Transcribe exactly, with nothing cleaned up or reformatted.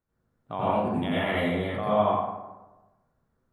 ท้องผูกง่ายอะไรเงี้ยก็